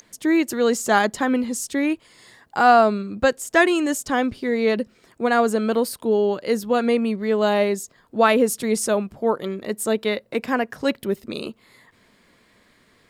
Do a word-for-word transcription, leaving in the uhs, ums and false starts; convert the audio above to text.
It's a really sad time in history. Um, but studying this time period when I was in middle school is what made me realize why history is so important. It's like it, it kind of clicked with me.